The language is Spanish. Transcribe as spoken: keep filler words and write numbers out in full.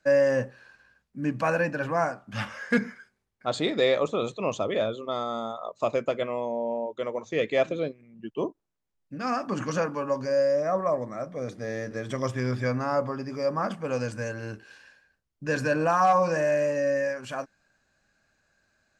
Eh, Mi padre y tres más. Ah, sí, de, ostras, esto no lo sabía, es una faceta que no, que no conocía. ¿Y qué haces en YouTube? No, pues cosas, pues lo que he hablado alguna vez, pues de derecho constitucional, político y demás, pero desde el, desde el lado de, o sea,